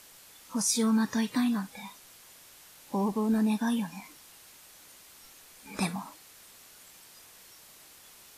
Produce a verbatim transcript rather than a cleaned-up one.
星をまといたいなんて、横暴な願いよね。でも、